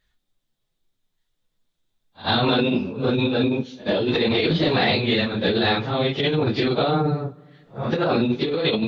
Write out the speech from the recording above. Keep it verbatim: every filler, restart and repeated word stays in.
À, mình mình mình tự tìm hiểu trên mạng gì là mình tự làm thôi chứ mình chưa có tức là mình chưa có dùng